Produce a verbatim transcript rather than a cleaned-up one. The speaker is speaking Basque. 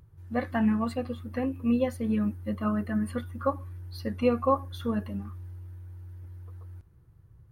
Bertan negoziatu zuten mila seiehun eta hogeita hemezortziko setioko su-etena.